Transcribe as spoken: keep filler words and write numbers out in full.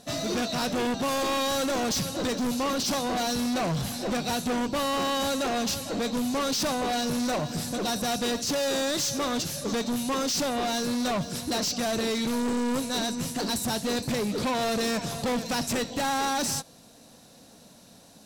بقد و بالاش بگو ماشاءالله، بقد و بالاش بگو ماشاءالله، غضب چشماش بگو ماشاءالله، لشکر ایرون از اسد پیکاره، قوت دست